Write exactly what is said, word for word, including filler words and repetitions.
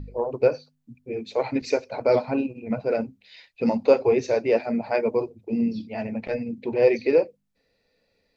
الحوار ده. بصراحة نفسي أفتح بقى محل مثلا في منطقة كويسة، دي أهم حاجة برضه، يكون يعني مكان تجاري كده.